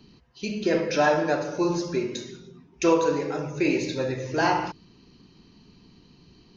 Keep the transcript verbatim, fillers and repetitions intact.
He kept driving at full speed, totally unfazed when they flapped